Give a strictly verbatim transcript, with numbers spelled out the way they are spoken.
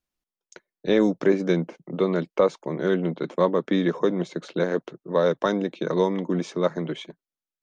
E U president Donald Tusk on öelnud, et vaba piiri hoidmiseks läheb vaja paindlikke ja loomingulisi lahendusi.